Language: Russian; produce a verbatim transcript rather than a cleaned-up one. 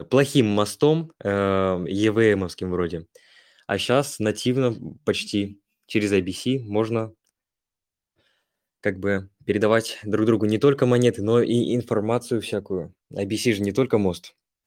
плохим мостом, э, и ви эм-овским вроде. А сейчас нативно почти через ай би си можно как бы передавать друг другу не только монеты, но и информацию всякую. ай би си же не только мост.